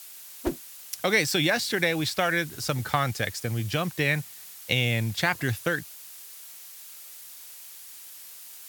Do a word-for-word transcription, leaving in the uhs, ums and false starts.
Okay, so yesterday we started some context and we jumped in in chapter thirteen.